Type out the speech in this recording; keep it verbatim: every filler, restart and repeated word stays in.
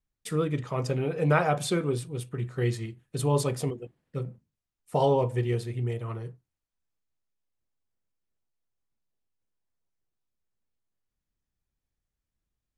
it's really good content. And, and that episode was was pretty crazy, as well as like some of the, the follow-up videos that he made on it.